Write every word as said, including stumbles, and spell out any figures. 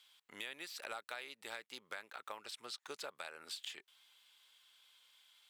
میٲنِس علاقائی دِہاتی بیٚنٛک اکاونٹَس منٛز کۭژاہ بیلنس چھِ؟